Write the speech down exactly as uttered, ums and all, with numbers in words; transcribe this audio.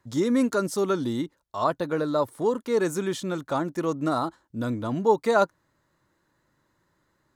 gaming ಕನ್ಸೋಲಲ್ಲಿ ಆಟಗಳೆಲ್ಲ four K ರೆಸಲ್ಯೂಷನ್ನಲ್ಲ್ ಕಾಣ್ತಿರೋದ್ನ ನಂಗ್ ನಂಬೋಕೆ ಆಗ್..